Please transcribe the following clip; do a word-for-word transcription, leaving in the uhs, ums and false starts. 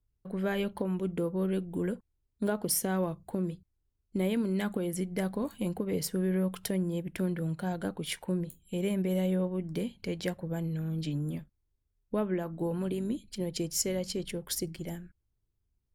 kuvaayoko mu budde obw'olweggulo nga ku ssaawa kkumi, naye mu nnaku eziddako enkuba esuubirwa okutonnya ebitundu nkaaga ku kikumi era embeera y'obudde tejja kuba nnungi nnyo. Wabula ggwe omulimi, kino kye kiseera kye eky'okusigiramu.